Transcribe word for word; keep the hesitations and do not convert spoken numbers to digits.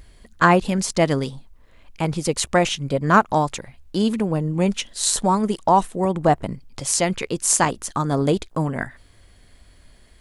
eyed him steadily, and his expression did not alter even when Wrench swung the off-world weapon to center its sights on the late owner.